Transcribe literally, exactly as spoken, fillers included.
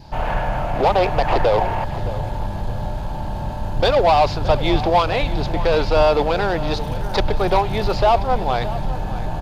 one eight Mexico. Been a while since I've used one eight just because uh, the winter and just typically don't use a south runway.